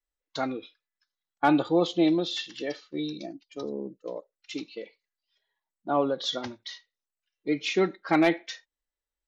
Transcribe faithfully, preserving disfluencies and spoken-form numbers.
tunnel, and the host name is jeffrey anto dot t k. Now let's run it. It should connect